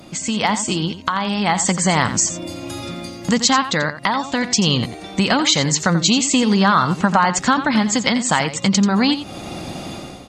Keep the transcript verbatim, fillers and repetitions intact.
C S E, I A S exams. The chapter, L thirteen, The Oceans from G C Liang provides comprehensive insights into marine